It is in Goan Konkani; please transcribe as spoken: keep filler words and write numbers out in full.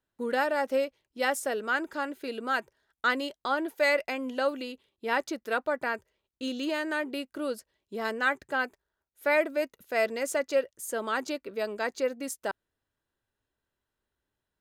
हुडा राधे ह्या सलमान खान फिल्मांत आनी अनफेयर अँड लव्हली ह्या चित्रपटांत इलियाना डिक्रूझ ह्या नाटकांत फॅड विथ फेयरनेसाचेर समाजीक व्यंग्याचेर दिसता.